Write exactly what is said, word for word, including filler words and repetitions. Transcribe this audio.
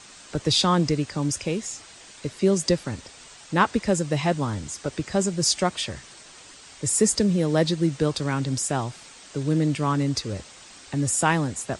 But the Sean Diddy Combs case? It feels different. Not because of the headlines, but because of the structure. The system he allegedly built around himself, the women drawn into it, and the silence that